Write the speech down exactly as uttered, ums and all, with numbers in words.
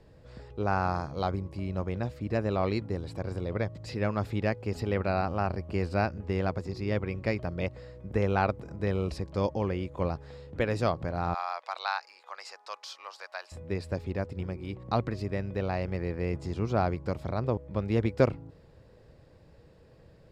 la, la vint-i-novena Fira de l'Oli de les Terres de l'Ebre. Serà una fira que celebrarà la riquesa de la pagesia ebrenca i també de l'art del sector oleícola. Per això, per a parlar i conèixer tots els detalls d'esta fira, tenim aquí el president de la M D D Jesús, a Víctor Ferrando. Bon dia, Víctor.